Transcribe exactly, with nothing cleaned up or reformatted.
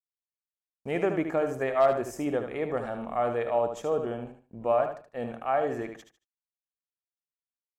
Neither because they are the seed of Abraham are they all children, but in Isaac